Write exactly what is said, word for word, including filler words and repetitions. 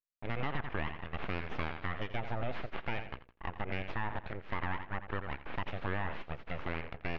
In another thread in the same chamber, he gives a lucid statement of the nature of a Confederate republic, such as Ross was designed to be.